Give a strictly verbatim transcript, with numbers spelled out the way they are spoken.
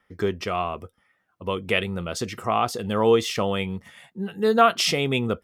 a good job about getting the message across. And they're always showing, they're not shaming the